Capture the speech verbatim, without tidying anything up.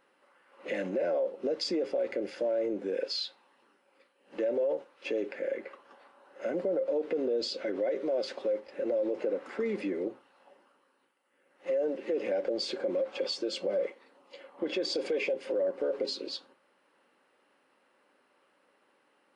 And now, let's see if I can find this. Demo JPEG. I'm going to open this, I right mouse clicked, and I'll look at a preview, and it happens to come up just this way, which is sufficient for our purposes.